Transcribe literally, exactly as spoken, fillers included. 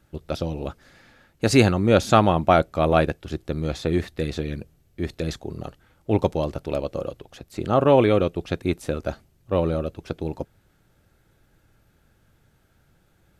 olla. Ja siihen on myös samaan paikkaan laitettu sitten myös se yhteisöjen, yhteiskunnan ulkopuolelta tulevat odotukset. Siinä on rooliodotukset itseltä, rooliodotukset ulkopuolelta.